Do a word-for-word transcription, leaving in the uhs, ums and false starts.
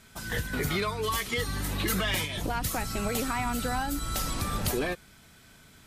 If you don't like it, too bad. Last question. Were you high on drugs? Let